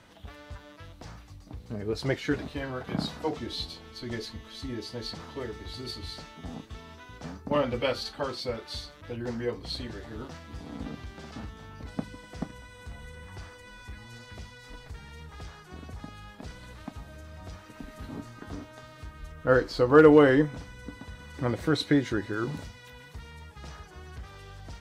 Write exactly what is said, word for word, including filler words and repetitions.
All right, let's make sure the camera is focused so you guys can see this nice and clear, because this is one of the best card sets that you're going to be able to see right here. Alright, so right away on the first page right here,